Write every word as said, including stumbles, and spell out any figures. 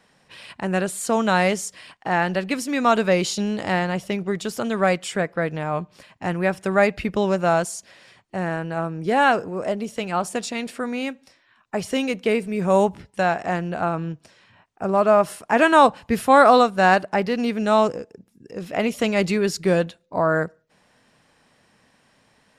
And that is so nice. And that gives me motivation. And I think we're just on the right track right now. And we have the right people with us. And um, yeah, anything else that changed for me? I think it gave me hope that, and um, a lot of, I don't know, before all of that, I didn't even know if anything I do is good or